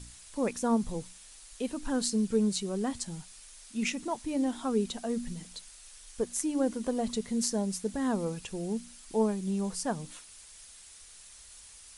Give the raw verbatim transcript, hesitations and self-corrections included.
For example, if a person brings you a letter, you should not be in a hurry to open it, but see whether the letter concerns the bearer at all, or only yourself.